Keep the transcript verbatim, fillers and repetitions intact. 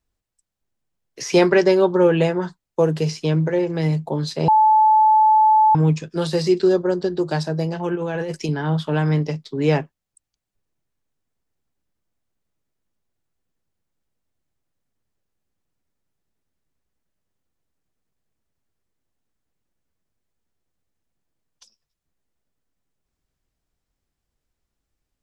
Siempre tengo problemas porque siempre me desconcentro mucho. No sé si tú de pronto en tu casa tengas un lugar destinado solamente a estudiar.